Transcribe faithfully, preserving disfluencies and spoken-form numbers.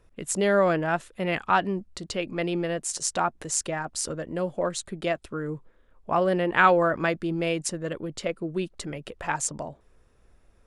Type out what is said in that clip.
It's narrow enough, and it oughtn't to take many minutes to stop this gap so that no horse could get through, while in an hour it might be made so that it would take a week to make it passable.